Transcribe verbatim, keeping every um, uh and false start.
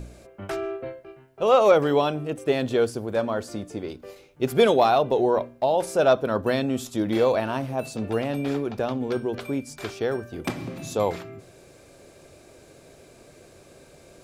Hello everyone, it's Dan Joseph with M R C T V. It's been a while, but we're all set up in our brand new studio, and I have some brand new dumb liberal tweets to share with you. So